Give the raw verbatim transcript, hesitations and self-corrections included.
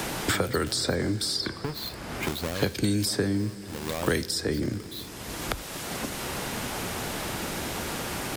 Federate Psalms, Evening Psalm, Great Psalm.